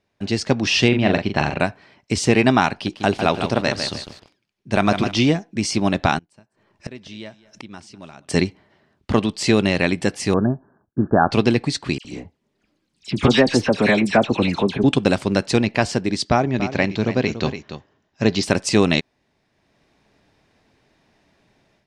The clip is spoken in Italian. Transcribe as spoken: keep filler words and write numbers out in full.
Francesca Buscemi alla chitarra e Serena Marchi al flauto traverso. Drammaturgia di Simone Panza, regia di Massimo Lazzari, produzione e realizzazione il Teatro delle Quisquiglie. Il progetto è stato realizzato con il contributo della Fondazione Cassa di Risparmio di Trento e Rovereto. Registrazione